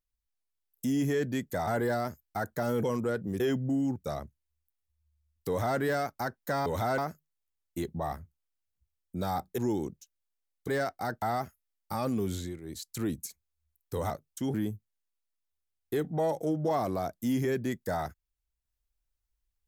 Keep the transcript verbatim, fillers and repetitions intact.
ihe dị ka tụgharịa aka nri four hundred meters egbu ta tụgharịa aka tụgharịa ịkpa na road tụgharịa aka anụziri street tụgharịa ịkpọ ụgbọala ihe dị ka